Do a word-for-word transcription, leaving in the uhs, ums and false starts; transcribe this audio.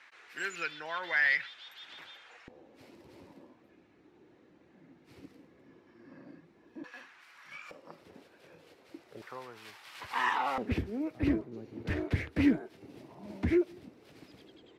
This is a Norway. Controlling me.